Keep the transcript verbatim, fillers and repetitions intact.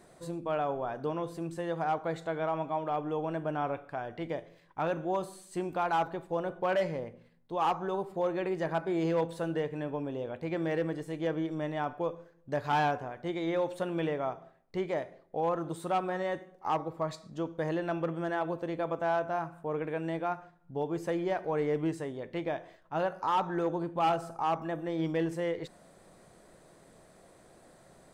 SIM पड़ा हुआ है, दोनों सिम से जो है आपका इंस्टाग्राम अकाउंट आप लोगों ने बना रखा है, ठीक है। अगर वो सिम कार्ड आपके फ़ोन में पड़े हैं तो आप लोगों को फॉरगेट की जगह पे यही ऑप्शन देखने को मिलेगा, ठीक है। मेरे में जैसे कि अभी मैंने आपको दिखाया था, ठीक है, ये ऑप्शन मिलेगा, ठीक है। और दूसरा मैंने आपको फर्स्ट जो पहले नंबर पे मैंने आपको तरीका बताया था फॉरगेट करने का, वो भी सही है और ये भी सही है, ठीक है। अगर आप लोगों के पास आपने अपने ईमेल से